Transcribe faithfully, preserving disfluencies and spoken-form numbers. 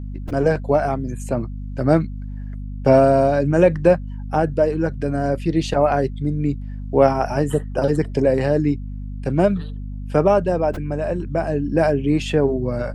ملاك واقع من السماء، تمام. فالملاك ده قعد بقى يقول لك ده انا في ريشه وقعت مني وعايزك عايزك تلاقيها لي، تمام. فبعد بعد ما لقى بقى لقى الريشه و